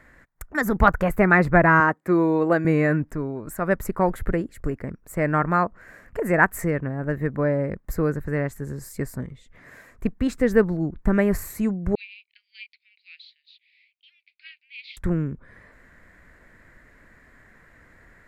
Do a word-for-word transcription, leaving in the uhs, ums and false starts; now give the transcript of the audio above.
Mas o podcast é mais barato, lamento. Se houver psicólogos por aí, expliquem-me. Se é normal, quer dizer, há de ser, não é? Há de haver bué pessoas a fazer estas associações. Tipo, pistas da Blue, também associo bué a leite com bolachas. E um bocado neste um...